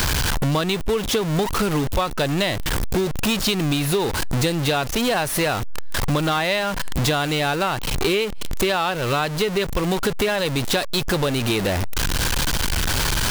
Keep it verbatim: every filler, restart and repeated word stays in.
मणिपुर च मुक्ख रूपा कन्नै कुकी-चिन-मिज़ो जनजाति आसेआ मनाया जाने आह्ला एह् तेहार राज्य दे प्रमुख तेहारें बिच्चा इक बनी गेदा ऐ।